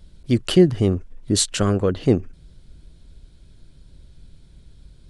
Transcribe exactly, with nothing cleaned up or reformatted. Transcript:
You killed him. You strangled him.